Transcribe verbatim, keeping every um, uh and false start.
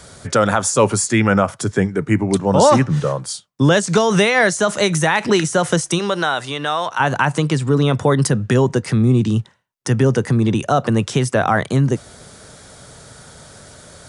don't have self-esteem enough to think that people would want to oh, see them dance. Let's go there. Self, exactly. Self-esteem enough, you know? I, I think it's really important to build the community, to build the community up, and the kids that are in the